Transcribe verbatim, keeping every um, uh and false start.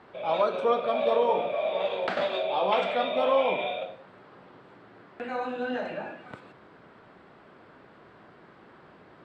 आवाज थोड़ा कम करो, आवाज कम करो। आवाज हो जाएगा।